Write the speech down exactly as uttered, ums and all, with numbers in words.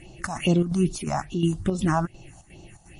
erudicija i poznavanje